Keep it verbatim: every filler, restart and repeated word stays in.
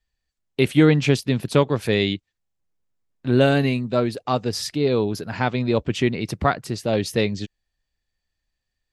if you're interested in photography, learning those other skills and having the opportunity to practice those things